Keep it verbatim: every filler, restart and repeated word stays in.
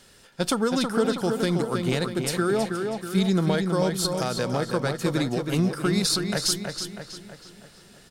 That's a really, That's a critical, really critical thing to organic, organic material, material, feeding the microbes. Uh, that microbe activity will increase. Ex- ex- ex- ex-